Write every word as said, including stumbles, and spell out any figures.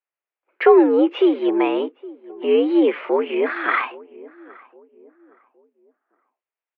仲尼既以梅，于亦浮于海。